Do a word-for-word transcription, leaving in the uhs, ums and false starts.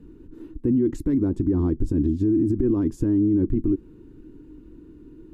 then you expect that to be a high percentage. It's a bit like saying, you know, people who